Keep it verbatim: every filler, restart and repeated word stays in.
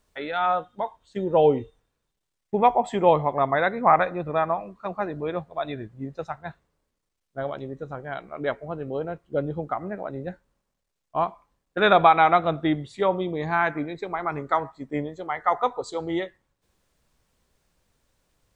máy uh, bóc siêu rồi, full bóc bóc siêu rồi, hoặc là máy đã kích hoạt đấy, nhưng thực ra nó cũng không khác gì mới đâu. Các bạn nhìn thấy nhìn chân sạc nhá, này các bạn nhìn thấy chân sạc nhá, nó đẹp, không khác gì mới, nó gần như không cắm nhé các bạn nhìn nhé. Đó, thế nên là bạn nào đang cần tìm Xiaomi mười hai, tìm những chiếc máy màn hình cong, chỉ tìm những chiếc máy cao cấp của Xiaomi ấy,